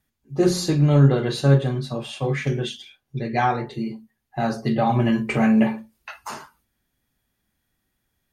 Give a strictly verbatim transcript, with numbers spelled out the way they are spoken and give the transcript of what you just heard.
This signaled a resurgence of socialist legality as the dominant trend.